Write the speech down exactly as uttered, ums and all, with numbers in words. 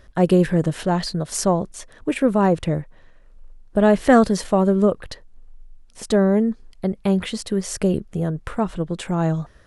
I gave her the flagon of salts, which revived her, but I felt as father looked, stern and anxious to escape the unprofitable trial.